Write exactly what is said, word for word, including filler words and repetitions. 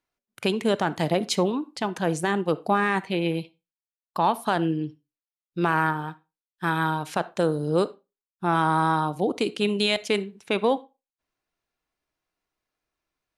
Kính thưa toàn thể đại chúng, trong thời gian vừa qua thì có phần mà à, Phật tử à, Vũ Thị Kim Niên trên Facebook